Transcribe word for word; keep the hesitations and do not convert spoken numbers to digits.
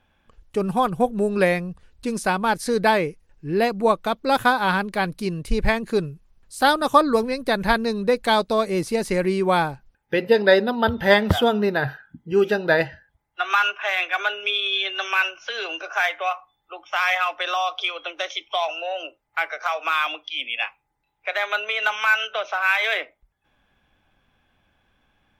จนฮ้อน หกโมงแลงจึงสามารถซื้อได้และบวกกับราคาอาหารการกินที่แพงขึ้นสาวนครหลวงเวียงจันทน์ท่านหนึ่งได้กล่าวต่อเอเชียเสรีว่าเป็นจังได๋น้ำมันแพงช่วงนี้น่ะอยู่จังได๋น้ำมันแพงก็มันมีน้ำมันซื้อมันก็ขายตัวลูกชายเฮาไปรอคิวตั้งแต่ สิบสองโมงอ่ะก็เข้ามาเมื่อกี้นี่น่ะก็ได้มันมีน้ำมันตัวสหายเอ้ย